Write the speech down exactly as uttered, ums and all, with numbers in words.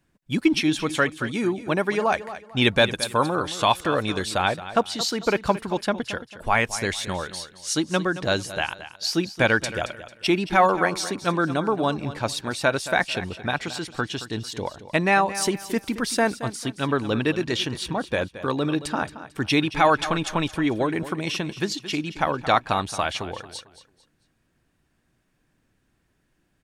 You can choose what's right for you whenever you like. Need a bed that's firmer or softer on either side? Helps you sleep at a comfortable temperature. Quiets their snores. Sleep Number does that. Sleep better together. J D Power ranks Sleep Number number one in customer satisfaction with mattresses purchased in-store. And now, save fifty percent on Sleep Number Limited Edition Smart Bed for a limited time. For J D Power twenty twenty-three award information, visit j d power dot com slash awards.